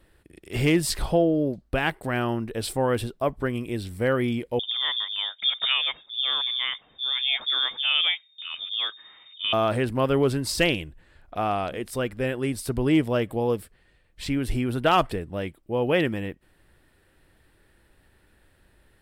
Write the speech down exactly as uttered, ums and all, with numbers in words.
his whole background, as far as his upbringing, is very uh, his mother was insane. Uh, it's like, then it leads to believe, like, well, if she was, he was adopted. Like, well, wait a minute.